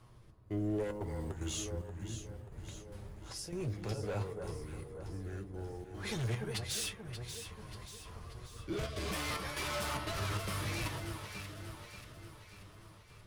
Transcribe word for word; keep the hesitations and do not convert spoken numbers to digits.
Singing brother. We're gonna be rich.